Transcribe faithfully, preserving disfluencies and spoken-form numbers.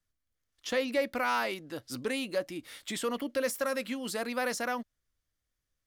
C'è il Gay Pride! Sbrigati! Ci sono tutte le strade chiuse, arrivare sarà un...